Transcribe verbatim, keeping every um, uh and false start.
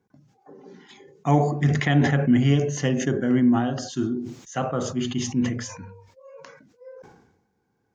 Auch "It Can't Happen Here" zählt für Barry Miles zu Zappas wichtigsten Texten.